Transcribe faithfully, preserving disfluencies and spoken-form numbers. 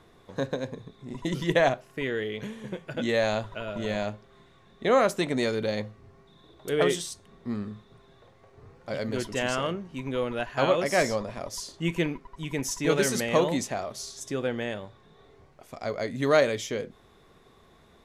yeah. Theory. yeah. Uh, yeah. You know what I was thinking the other day? Wait, wait. I was just. Mm, I, I missed go what down. You, you can go into the house. I, I gotta go in the house. You can. You can steal Yo, their mail. This is Pokey's house. Steal their mail. I, I, you're right. I should.